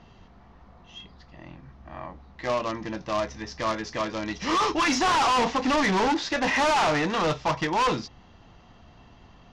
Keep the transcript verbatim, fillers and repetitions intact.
Shit game. Oh god, I'm gonna die to this guy. This guy's only... What is that? Oh, fucking Oreo Wolves! Get the hell out of here! I didn't know where the fuck it was.